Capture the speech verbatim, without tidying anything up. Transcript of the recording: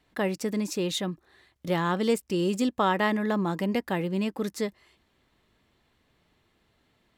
കഴിച്ചതിന് ശേഷം രാവിലെ സ്റ്റേജിൽ പാടാനുള്ള മകൻറെ കഴിവിനെക്കുറിച്ച്